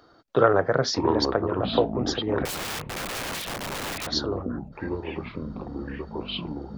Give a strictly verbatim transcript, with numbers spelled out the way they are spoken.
Durant la Guerra Civil espanyola fou conseller regional de Barcelona.